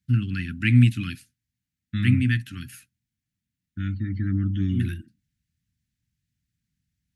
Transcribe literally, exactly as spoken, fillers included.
من الاغنيه bring me to life bring me back to life كده كده برضو